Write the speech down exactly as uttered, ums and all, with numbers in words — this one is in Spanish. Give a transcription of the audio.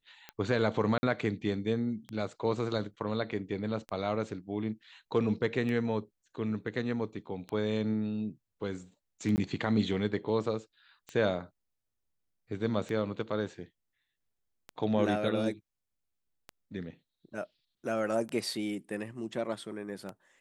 O sea, la forma en la que entienden las cosas, la forma en la que entienden las palabras, el bullying, con un pequeño emo- con un pequeño emoticón pueden, pues, significa millones de cosas. O sea, es demasiado, ¿no te parece? Como La ahorita verdad, el, dime. la, la verdad que sí, tenés mucha razón en esa.